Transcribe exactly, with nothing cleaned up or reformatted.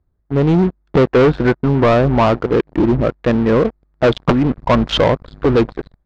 Many letters written by Margaret during her tenure as Queen consort still exist.